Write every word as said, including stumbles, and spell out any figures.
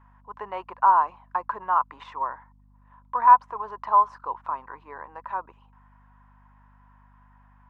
With the naked eye, I could not be sure. Perhaps there was a telescope finder here in the cubby.